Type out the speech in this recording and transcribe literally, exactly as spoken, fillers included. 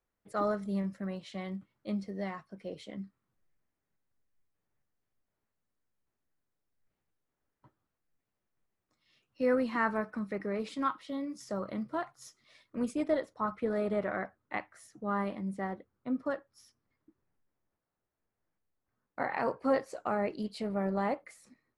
all of the information into the application. Here we have our configuration options, so inputs, and we see that it's populated our X, Y, and Z inputs. Our outputs are each of our legs.